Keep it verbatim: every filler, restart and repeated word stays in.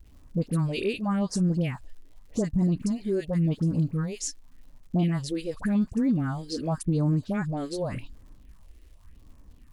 We can only eight miles from the gap, said Pennington, who had been making inquiries, and as we have come three miles, it must be only five miles away.